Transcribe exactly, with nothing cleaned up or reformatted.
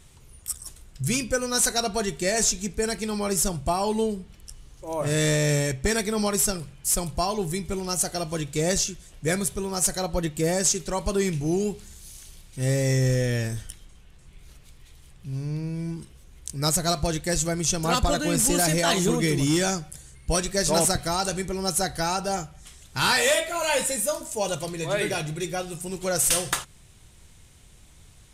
Vim pelo Na Sacada Podcast, que pena que não mora em São Paulo. É, pena que não mora em São, São Paulo. Vim pelo Na Sacada Podcast. Viemos pelo Na Sacada Podcast. Tropa do Imbu. É... Hum, Na Sacada Podcast vai me chamar Tropa para conhecer Imbu, a Real tá Hamburgueria junto, Podcast Top. Na Sacada, vim pelo Na Sacada. Aê, caralho, vocês são foda, família. De verdade, obrigado do fundo do coração.